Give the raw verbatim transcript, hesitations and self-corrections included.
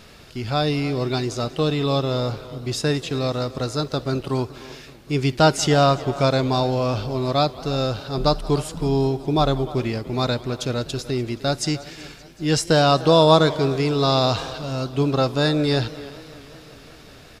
Chihai, organizatorilor, bisericilor prezente pentru invitația cu care m-au onorat. Am dat curs cu, cu mare bucurie, cu mare plăcere acestei invitații. Este a doua oară când vin la Dumbrăveni.